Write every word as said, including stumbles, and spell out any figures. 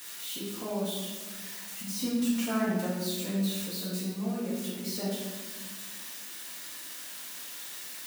She paused. She seemed to try and demonstrate for something more yet to be said.